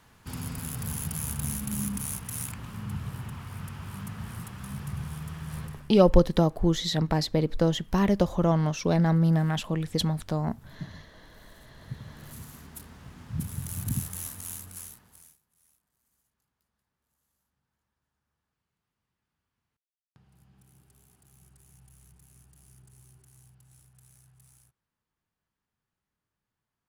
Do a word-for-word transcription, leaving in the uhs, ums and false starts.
Ή όποτε το ακούσεις, αν πάση περιπτώσει, πάρε το χρόνο σου ένα μήνα να ασχοληθείς με αυτό.